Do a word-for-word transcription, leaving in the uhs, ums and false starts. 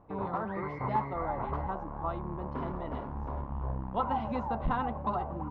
Our first death already. It hasn't probably even been ten minutes. What the heck is the panic button?